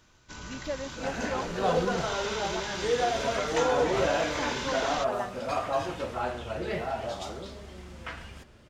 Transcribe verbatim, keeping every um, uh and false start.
Dicha desviación